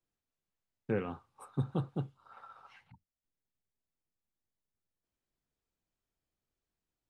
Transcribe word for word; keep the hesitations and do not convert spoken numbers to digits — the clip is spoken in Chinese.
对了，